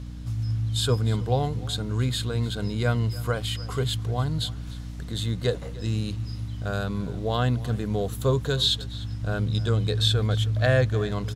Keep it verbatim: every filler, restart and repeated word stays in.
Sauvignon Blancs and Rieslings and young, fresh, crisp wines, because you get the um, wine can be more focused, um, you don't get so much air going on to